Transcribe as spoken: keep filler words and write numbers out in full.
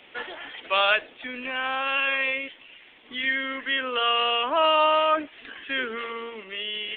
But tonight you belong to me.